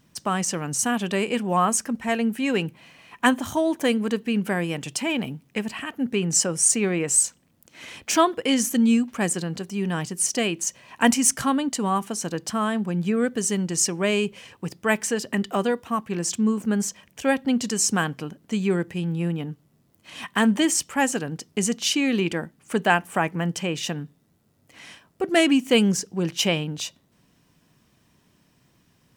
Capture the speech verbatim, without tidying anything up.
Spicer on Saturday, it was compelling viewing, and the whole thing would have been very entertaining if it hadn't been so serious. Trump is the new President of the United States, and he's coming to office at a time when Europe is in disarray, with Brexit and other populist movements threatening to dismantle the European Union. And this president is a cheerleader for that fragmentation. But maybe things will change.